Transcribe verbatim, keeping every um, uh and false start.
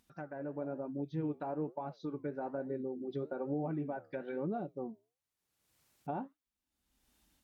था डायलॉग बना था, मुझे उतारो पांच सौ रुपए ज्यादा ले लो, मुझे उतारो, वो वाली बात कर रहे हो ना तो? हाँ।